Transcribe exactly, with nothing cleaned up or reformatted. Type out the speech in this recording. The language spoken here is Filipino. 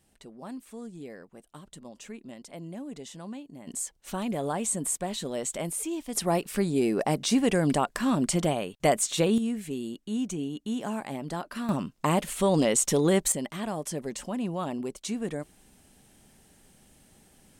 to one full year with optimal treatment and no additional maintenance. Find a licensed specialist and see if it's right for you at Juvederm dot com today. That's J U V E D E R M dot com. Add fullness to lips in adults over twenty-one with Juvederm.